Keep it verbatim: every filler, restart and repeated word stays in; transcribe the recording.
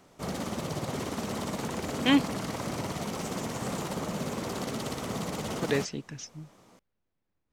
Mm, pobrecitas.